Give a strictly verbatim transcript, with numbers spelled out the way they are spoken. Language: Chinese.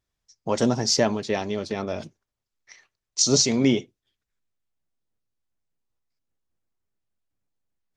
我真的很羡慕这样，你有这样的执行力。